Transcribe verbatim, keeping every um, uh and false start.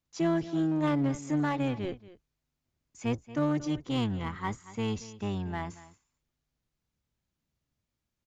貴重品が盗まれる。窃盗事件が発生しています。